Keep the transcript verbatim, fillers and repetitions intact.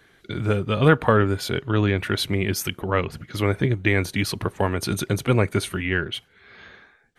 The the other part of this that really interests me is the growth, because when I think of Dan's diesel performance, it's, it's been like this for years.